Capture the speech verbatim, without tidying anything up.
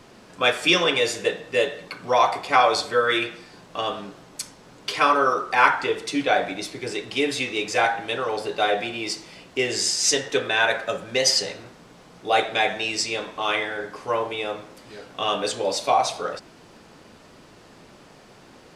My feeling is that, that raw cacao is very um, counteractive to diabetes because it gives you the exact minerals that diabetes is symptomatic of missing, like magnesium, iron, chromium, yeah. um, as well as phosphorus.